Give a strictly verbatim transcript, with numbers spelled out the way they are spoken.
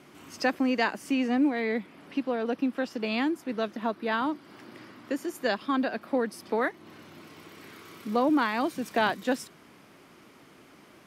It's definitely that season where people are looking for sedans. We'd love to help you out. This is the Honda Accord Sport. Low miles. It's got just